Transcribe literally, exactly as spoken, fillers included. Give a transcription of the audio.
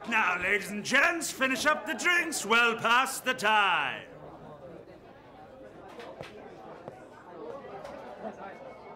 Now, ladies and gents, finish up the drinks well past the time.